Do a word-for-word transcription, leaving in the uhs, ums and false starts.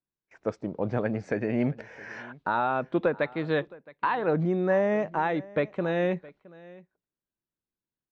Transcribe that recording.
to s tým oddeleným sedením. A tuto je také, že aj rodinné, aj pekné.